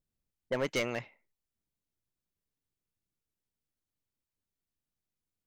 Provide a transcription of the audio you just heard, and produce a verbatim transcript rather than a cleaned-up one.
ยังไม่เจ๊งเลย